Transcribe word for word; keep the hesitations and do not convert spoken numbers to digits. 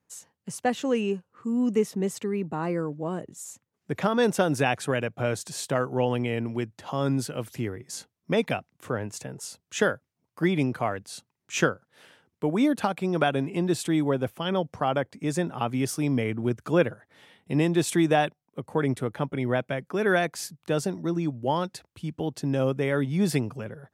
especially who this mystery buyer was. The comments on Zach's Reddit post start rolling in with tons of theories. Makeup, for instance. Sure. Greeting cards. Sure. But we are talking about an industry where the final product isn't obviously made with glitter. An industry that, according to a company rep at GlitterX, doesn't really want people to know they are using glitter.